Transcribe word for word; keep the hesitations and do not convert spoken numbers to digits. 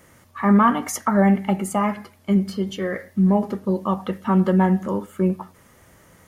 Harmonics are an exact integer multiple of the fundamental frequency.